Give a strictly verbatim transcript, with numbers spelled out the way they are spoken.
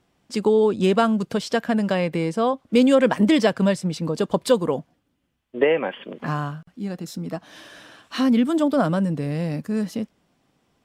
지고 예방부터 시작하는가에 대해서 매뉴얼을 만들자 그 말씀이신 거죠? 법적으로. 네, 맞습니다. 아, 이해가 됐습니다. 한 일 분 정도 남았는데 그 이제